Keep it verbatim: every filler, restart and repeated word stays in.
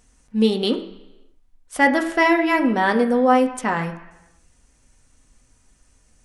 "Meaning?" said the fair young man in the white tie.